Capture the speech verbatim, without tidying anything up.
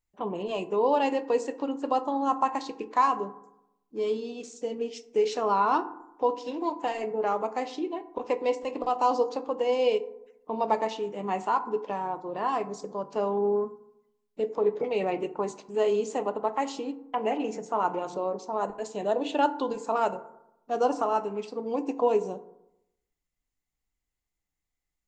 também, aí doura, aí depois você, por último, você bota um abacaxi picado, e aí você me deixa lá um pouquinho até dourar o abacaxi, né? Porque primeiro você tem que botar os outros para poder, como o abacaxi é mais rápido para dourar, aí você bota o repolho primeiro, aí depois que fizer isso, aí bota o abacaxi, é uma delícia, salada, eu adoro salada, assim, adoro misturar tudo em salada, eu adoro salada, eu misturo muita coisa.